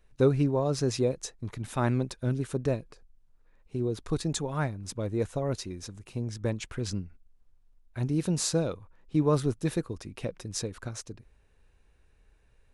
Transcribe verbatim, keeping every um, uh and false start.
Though he was as yet in confinement only for debt, he was put into irons by the authorities of the King's Bench prison, and even so he was with difficulty kept in safe custody.